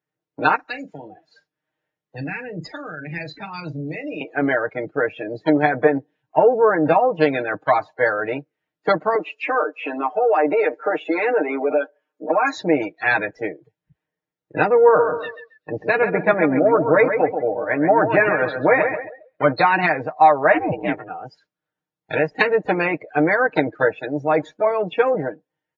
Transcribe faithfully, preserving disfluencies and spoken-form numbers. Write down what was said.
not thankfulness. And that in turn has caused many American Christians who have been overindulging in their prosperity to approach church and the whole idea of Christianity with a bless me attitude. In other words, instead of becoming more grateful for and more generous with what God has already given us, it has tended to make American Christians like spoiled children